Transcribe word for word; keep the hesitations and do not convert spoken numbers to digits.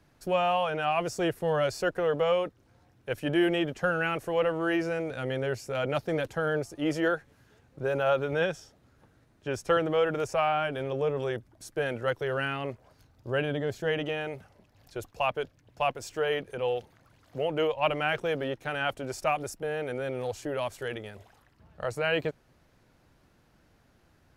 Well, and obviously for a circular boat, if you do need to turn around for whatever reason, I mean, there's uh, nothing that turns easier than, uh, than this. Just turn the motor to the side and it'll literally spin directly around, ready to go straight again. Just plop it, plop it straight. It'll, won't do it automatically, but you kind of have to just stop the spin and then it'll shoot off straight again. All right, so now you can